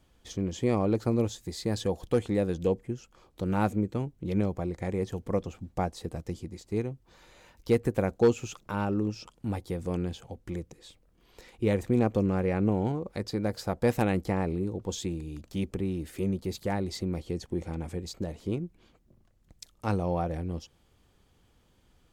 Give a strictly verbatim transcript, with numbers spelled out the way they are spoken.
Στην ουσία ο Αλέξανδρος θυσίασε οκτώ χιλιάδες ντόπιους, τον Άδμητο, γενναίο παλικάρι, έτσι ο πρώτος που πάτησε τα τείχη της Τύρο, και τετρακόσιους άλλους Μακεδόνες οπλίτες. Οι αριθμοί είναι από τον Αριανό, έτσι εντάξει θα πέθαναν κι άλλοι, όπως οι Κύπροι, οι Φοίνικες και άλλοι σύμμαχοι έτσι, που είχα αναφέρει στην αρχή, αλλά ο Αριανός